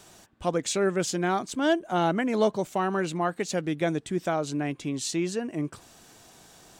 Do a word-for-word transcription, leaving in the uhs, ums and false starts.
Public service announcement. Uh, many local farmers markets have begun the two thousand nineteen season, including